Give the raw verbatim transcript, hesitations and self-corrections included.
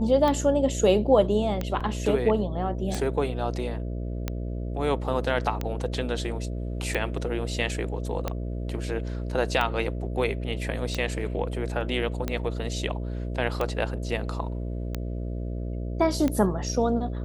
你是在说那个水果店是吧？水果饮料店。水果饮料店，我有朋友在那儿打工，他真的是用全部都是用鲜水果做的，就是它的价格也不贵，并且全用鲜水果，就是它的利润空间会很小，但是喝起来很健康。但是怎么说呢？